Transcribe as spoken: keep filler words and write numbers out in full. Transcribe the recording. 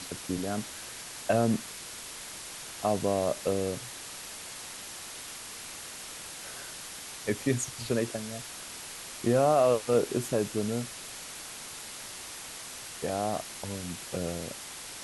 viel lernen. Ähm, aber, äh, okay, das ist schon echt lang her. Ja, aber ist halt so, ne? Ja, und, äh,